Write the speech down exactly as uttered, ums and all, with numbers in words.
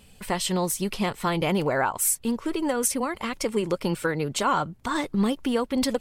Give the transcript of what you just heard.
Professionals you can't find anywhere else, including those who aren't actively looking for a new job, but might be open to the